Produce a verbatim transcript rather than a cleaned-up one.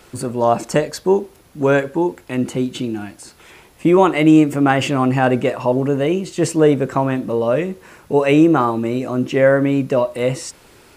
of life textbook, workbook and teaching notes. If you want any information on how to get hold of these, just leave a comment below or email me on jeremy dot s